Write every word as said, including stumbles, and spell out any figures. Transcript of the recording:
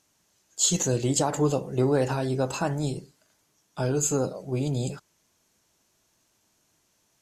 妻子离家出走，留给他一个叛逆儿子维尼。